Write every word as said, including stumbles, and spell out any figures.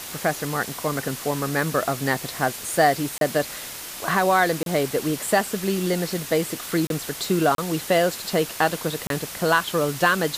Professor Martin Cormacan, former member of NPHET, has said. He said that how Ireland behaved, that we excessively limited basic freedoms for too long. We failed to take adequate account of collateral damage